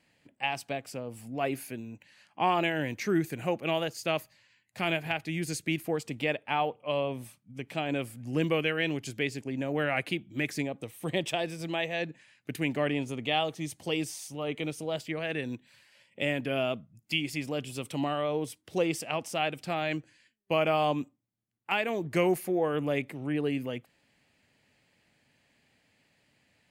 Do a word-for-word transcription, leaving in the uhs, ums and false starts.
aspects of life and honor and truth and hope and all that stuff kind of have to use the Speed Force to get out of the kind of limbo they're in, which is basically nowhere. I keep mixing up the franchises in my head between Guardians of the Galaxy's place like in a celestial head and and uh, D C's Legends of Tomorrow's place outside of time. But um, I don't go for like really like